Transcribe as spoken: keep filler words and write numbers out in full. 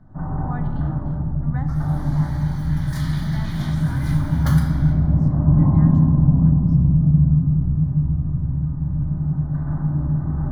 Toward evening, the rest of the water and as the sun resumed their natural forms.